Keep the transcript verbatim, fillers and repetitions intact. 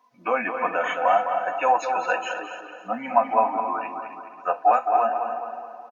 Долли подошла, хотела сказать что-то, но не могла выговорить, заплакала